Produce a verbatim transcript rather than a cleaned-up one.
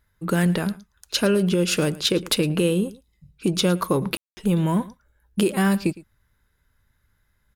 Uganda calo Joshua Cheptegei ki Jacob Kiplimo gia ki